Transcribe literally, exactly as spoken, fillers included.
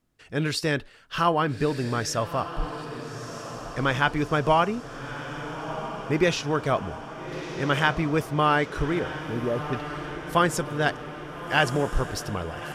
and understand how I'm building myself up. Am I happy with my body? Maybe I should work out more. Am I happy with my career? Maybe I could find something that adds more purpose to my life.